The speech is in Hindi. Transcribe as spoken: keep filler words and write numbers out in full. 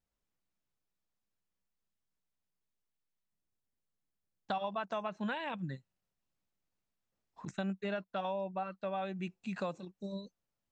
तौबा तौबा सुना है आपने? हुसन तेरा तौबा तौबा, विक्की कौशल को।